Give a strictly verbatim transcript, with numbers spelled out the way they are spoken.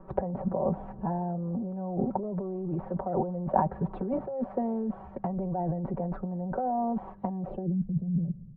principles. Um, you know, globally we support women's access to resources, ending violence against women and girls, and striving for gender